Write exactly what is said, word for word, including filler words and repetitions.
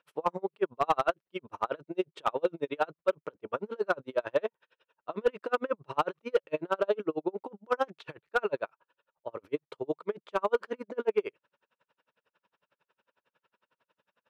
अफवाहों के बाद कि भारत ने चावल निर्यात पर प्रतिबंध लगा दिया है, अमेरिका में भारतीय एन आर आई लोगों को बड़ा झटका लगा और वे थोक में चावल खरीदने लगे।